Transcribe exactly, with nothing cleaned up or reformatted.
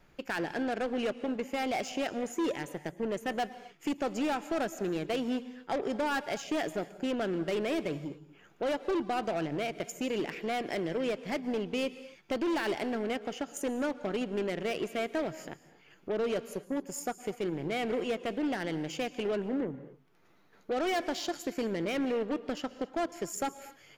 على أن الرجل يقوم بفعل أشياء مسيئة ستكون سبب في تضييع فرص من يديه أو إضاعة أشياء ذات قيمة من بين يديه. ويقول بعض علماء تفسير الأحلام أن رؤية هدم البيت تدل على أن هناك شخص ما قريب من الرائي سيتوفى، ورؤية سقوط السقف في المنام رؤية تدل على المشاكل والهموم، ورؤية الشخص في المنام لوجود تشققات في السقف